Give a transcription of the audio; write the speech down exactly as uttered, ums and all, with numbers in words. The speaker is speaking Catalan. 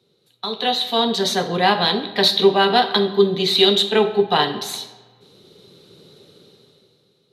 Altres fonts asseguraven que es trobava en condicions preocupants.